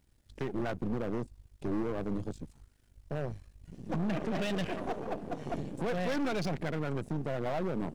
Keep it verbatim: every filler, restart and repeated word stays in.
Usted la primera vez que vio a doña Josefa. Oh. Bueno. ¿Fue, ¿Fue una de esas carreras de cinta de caballo o no?